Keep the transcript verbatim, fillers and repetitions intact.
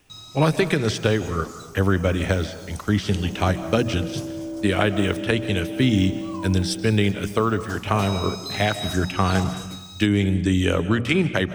Well, I think in the state where everybody has increasingly tight budgets, the idea of taking a fee and then spending a third of your time or half of your time doing the uh, routine paper